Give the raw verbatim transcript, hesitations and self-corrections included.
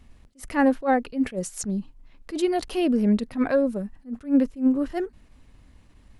This kind of work interests me. Could you not cable him to come over and bring the thing with him?